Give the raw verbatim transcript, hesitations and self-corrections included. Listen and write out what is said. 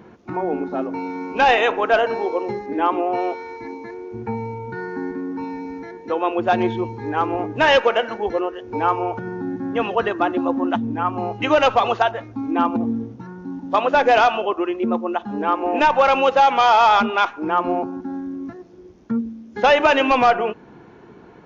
mawo musalo na e ko dara dubu kono namo doma musani su namo na e ko dara dubu kono de namo nyomo ko de bandi makunda namo digo na fa musa de namo fa musa gara mo ko dori ni makunda namo na bora musa ma na namo saibani mamadu